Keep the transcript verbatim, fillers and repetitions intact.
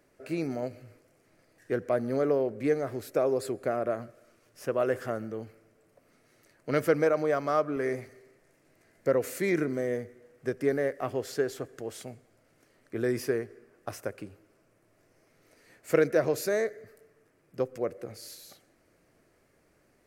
Quimo y el pañuelo bien ajustado a su cara se va alejando. Una enfermera muy amable pero firme detiene a José, su esposo, y le dice: hasta aquí. Frente a José, dos puertas.